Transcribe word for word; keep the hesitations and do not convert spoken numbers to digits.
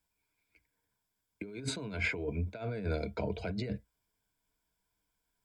有一次呢，是我们单位呢搞团建，